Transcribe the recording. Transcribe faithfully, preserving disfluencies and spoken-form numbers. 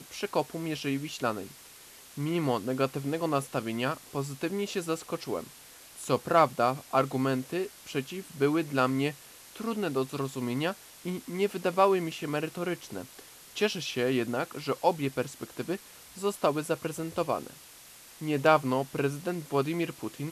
przekopu Mierzei Wiślanej. Mimo negatywnego nastawienia pozytywnie się zaskoczyłem. Co prawda argumenty przeciw były dla mnie trudne do zrozumienia i nie wydawały mi się merytoryczne. Cieszę się jednak, że obie perspektywy zostały zaprezentowane. Niedawno prezydent Władimir Putin